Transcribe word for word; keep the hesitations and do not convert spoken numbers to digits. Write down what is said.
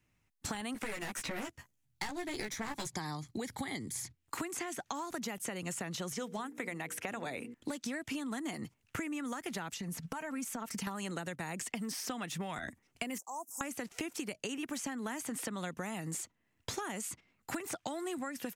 Planning for your next trip? Elevate your travel style with Quince. Quince has all the jet-setting essentials you'll want for your next getaway, like European linen, premium luggage options, buttery soft Italian leather bags, and so much more. And is all priced at fifty to eighty percent less than similar brands. Plus, Quince only works with